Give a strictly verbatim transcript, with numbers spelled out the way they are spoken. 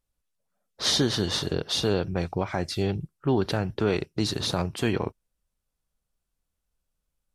逝世时是美国海军陆战队历史上最有